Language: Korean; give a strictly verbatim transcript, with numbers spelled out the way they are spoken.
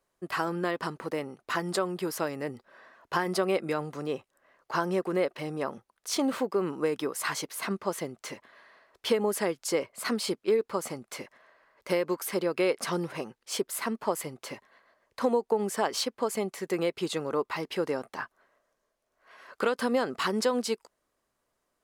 다음 날 반포된 반정교서에는 반정의 명분이 광해군의 배명, 친후금 외교 사십삼 퍼센트, 폐모살제 삼십일 퍼센트, 대북 세력의 전횡 십삼 퍼센트, 토목공사 십 퍼센트 등의 비중으로 발표되었다. 그렇다면 반정 직후